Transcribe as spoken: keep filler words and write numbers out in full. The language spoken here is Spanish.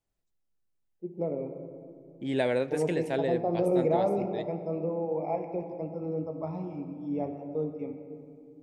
Sí, claro. Y la verdad es Como que que le está sale cantando en bastante, grave, está bastante. cantando alto, está cantando en notas bajas y, y altas todo el tiempo.